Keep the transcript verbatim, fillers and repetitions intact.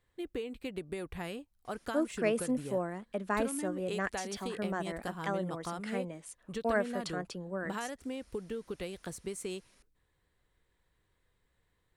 ने पेंट के डिब्बे उठाए और काम Both शुरू Grace कर दिया। Flora advised Sylvia not to tell her mother of Eleanor's unkindness or of her taunting words. Bharat में पुड्डुकोट्टई कस्बे से